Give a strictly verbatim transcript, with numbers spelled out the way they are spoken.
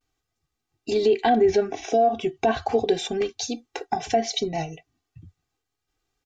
Il est un des hommes forts du parcours de son équipe en phase finale.